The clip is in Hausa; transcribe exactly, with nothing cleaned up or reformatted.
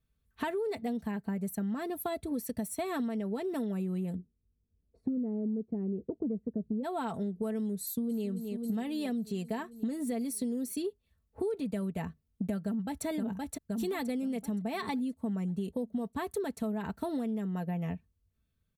Haruna ɗan kaka da Sammani Fatuhu suka saya mana wannan wayoyin. Sunayen mutane uku da suka fi yawa a unguwarmu su ne Maryam Jega, Munzali Sunusi, Hudu Dauda da Gamba Talba. Kina ganin na tambaya Aliko Mande ko kuma Fatima Taura akan wannan maganar?